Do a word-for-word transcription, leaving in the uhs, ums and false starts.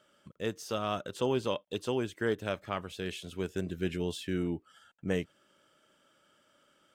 It's uh, it's always it's always great to have conversations with individuals who make